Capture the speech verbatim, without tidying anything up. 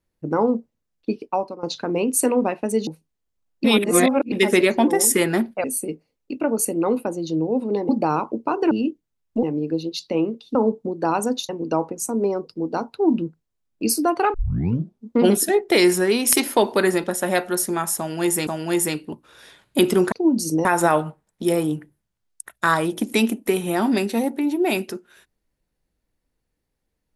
Não que automaticamente você não vai fazer de novo. E uma decisão é, deveria acontecer, de novo, né? É, e para você não fazer de novo, né? Mudar o padrão. E, minha amiga, a gente tem que não, mudar as atitudes, mudar o pensamento, mudar tudo. Isso dá trabalho. Com certeza. E se for, por exemplo, essa reaproximação, um exemplo, um exemplo entre um Tudes, né? casal, e aí? Aí que tem que ter realmente arrependimento.